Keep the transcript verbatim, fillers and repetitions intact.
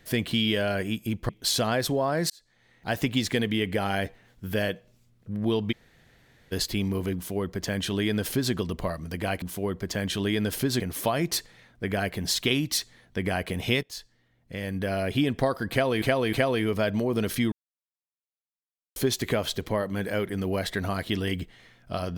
I think he, uh, he, he size-wise, I think he's going to be a guy that will be this team moving forward potentially in the physical department. The guy can forward potentially in the physical fight. The guy can skate. The guy can hit. And uh, he and Parker Kelly, Kelly, Kelly, who have had more than a few fisticuffs department out in the Western Hockey League. Uh,